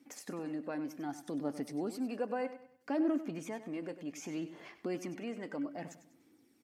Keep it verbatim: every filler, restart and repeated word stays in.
встроенную память на сто двадцать восемь гигабайт, камеру в пятьдесят мегапикселей. По этим признакам эр эф